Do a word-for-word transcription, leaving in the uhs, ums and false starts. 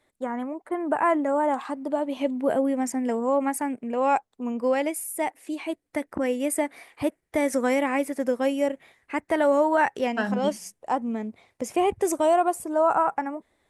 يعني ممكن بقى اللي هو لو حد بقى بيحبه قوي، مثلا لو هو مثلا اللي هو من جواه لسه في حتة كويسة، حتة صغيرة عايزة تتغير، حتى لو هو يعني فاهمك. خلاص أدمن، بس في حتة صغيرة بس اللي هو اه انا ممكن